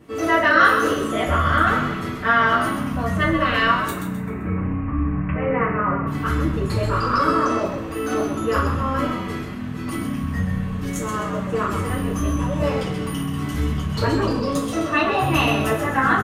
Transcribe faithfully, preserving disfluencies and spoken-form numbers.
Sau đó chị sẽ bỏ uh, màu xanh vào. Đây là màu ẩm, chị sẽ bỏ một, một giọt thôi. Và một giọt sau đó chị sẽ thấy lên. Bánh mình thấy đen nè, và sau đó